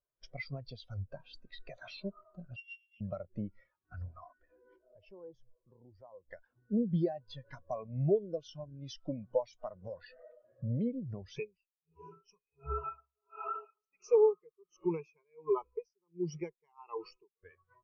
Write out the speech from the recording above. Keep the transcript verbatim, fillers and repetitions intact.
uns personatges fantàstics que de sobte es convertir en una òpera. Això és Rusalka, un viatge cap al món dels somnis compost per Dvořák, mil nou-cents noranta. Estic segur que tots coneixereu la peça de música que ara us tocaré.